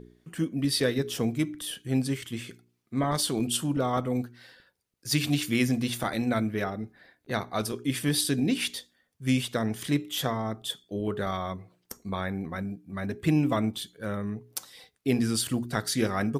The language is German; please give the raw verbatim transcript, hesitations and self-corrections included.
Typen, die es ja jetzt schon gibt, hinsichtlich Maße und Zuladung, sich nicht wesentlich verändern werden. Ja, also ich wüsste nicht, wie ich dann Flipchart oder mein, mein, meine Pinnwand ähm, in dieses Flugtaxi reinbekomme.